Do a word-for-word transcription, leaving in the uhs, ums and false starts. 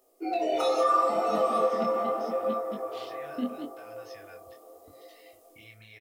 Hacia adelante. Y mi